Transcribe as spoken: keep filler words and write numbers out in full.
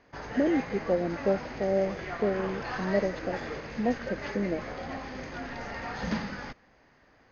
Many people in Bristol, Bury and Middlesex must have seen it.